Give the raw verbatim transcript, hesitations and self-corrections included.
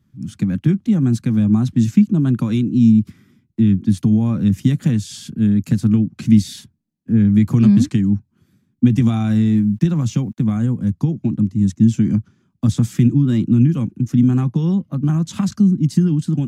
skal være dygtig, og man skal være meget specifik, når man går ind i øh, det store øh, fjerkræskatalog-quiz øh, ved kun at mm. beskrive. Men det, var, øh, det, der var sjovt, det var jo at gå rundt om de her skidesøer, og så finde ud af noget nyt om dem. Fordi man har jo gået, og man har jo trasket i tid og utid rundt